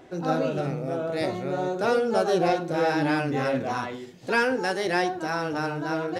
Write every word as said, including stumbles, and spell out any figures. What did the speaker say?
Preso, tal la di rai, tal la di rai, tal la di rai, tal la di rai.